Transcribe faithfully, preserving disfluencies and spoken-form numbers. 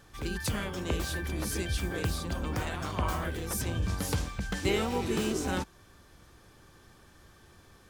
Determination through situation, no matter how hard it seems. There will be some